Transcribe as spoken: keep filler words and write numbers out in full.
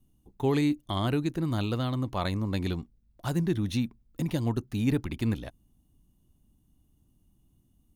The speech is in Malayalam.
ബ്രോക്കോളി ആരോഗ്യത്തിന് നല്ലതാണെന്ന് പറയുന്നുണ്ടെങ്കിലും അതിന്റെ രുചി എനിക്കങ്ങോട്ട് തീരെ പിടിക്കുന്നില്ല.